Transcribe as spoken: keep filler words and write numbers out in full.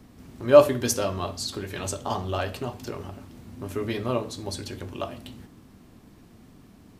Om jag fick bestämma så skulle det finnas en unlike-knapp till de här. Men för att vinna dem så måste du trycka på like.